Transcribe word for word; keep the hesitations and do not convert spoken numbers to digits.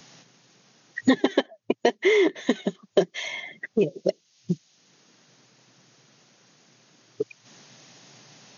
いやいや。